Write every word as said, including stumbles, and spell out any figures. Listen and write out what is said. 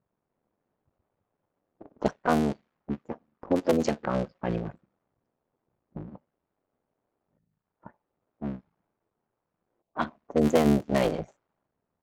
若干、本当に若干あります。うんはいうん、あ、全然ないです。